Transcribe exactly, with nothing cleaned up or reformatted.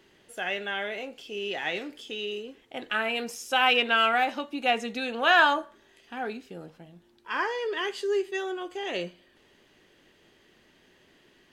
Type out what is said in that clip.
Sayonara and Key. I am Key. And I am Sayonara. I hope you guys are doing well. How are you feeling, friend? I'm actually feeling okay.